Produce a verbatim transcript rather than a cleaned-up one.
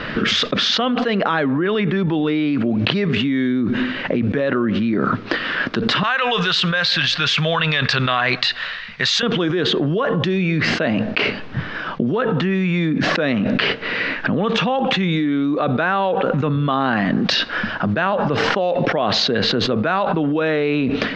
There's something I really do believe will give you a better year. The title of this message this morning and tonight is simply this: what do you think? What do you think? I want to talk to you about the mind, about the thought processes, about the way